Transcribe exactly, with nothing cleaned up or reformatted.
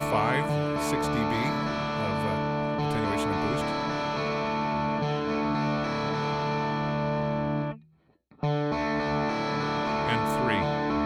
five, six D B of uh, attenuation and boost. And three.